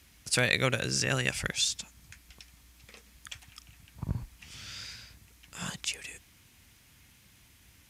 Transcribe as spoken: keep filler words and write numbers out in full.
That's right, I go to Azalea first. Ah, Judo.